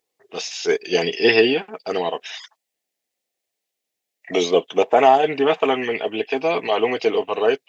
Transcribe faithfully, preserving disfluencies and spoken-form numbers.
بس يعني إيه هي؟ أنا ما أعرفش. بالضبط، بس أنا عندي مثلًا من قبل كده معلومة الoverride